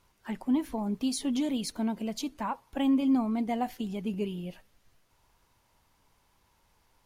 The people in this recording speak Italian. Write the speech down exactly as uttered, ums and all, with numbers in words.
Alcune fonti suggeriscono che la città prende il nome dalla figlia di Greer.